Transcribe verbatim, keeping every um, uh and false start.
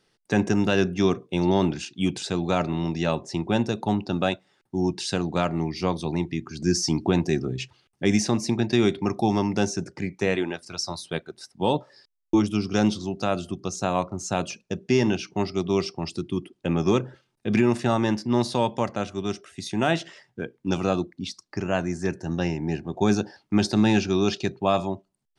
tanto a medalha de ouro em Londres e o terceiro lugar no Mundial de cinquenta, como também o terceiro lugar nos Jogos Olímpicos de cinquenta e dois. A edição de cinquenta e oito marcou uma mudança de critério na Federação Sueca de Futebol, depois dos grandes resultados do passado alcançados apenas com jogadores com estatuto amador. Abriram finalmente não só a porta a jogadores profissionais, na verdade isto quererá dizer também a mesma coisa, mas também a jogadores que atuavam